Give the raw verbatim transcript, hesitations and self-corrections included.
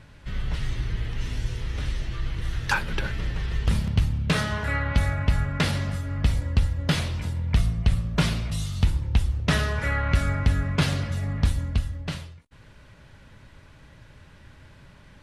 Time to turn.